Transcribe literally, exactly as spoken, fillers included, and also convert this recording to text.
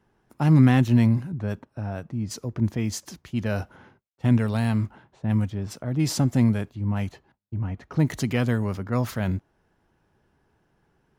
I'm imagining that uh, these open-faced pita tender lamb sandwiches, are these something that you might you might clink together with a girlfriend?